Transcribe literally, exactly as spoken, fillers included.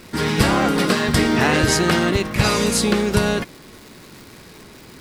Hasn't it come to the